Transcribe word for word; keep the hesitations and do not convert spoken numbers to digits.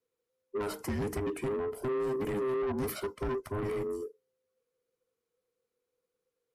L'artère est habituellement première de l'élément défractant pour l'arénie.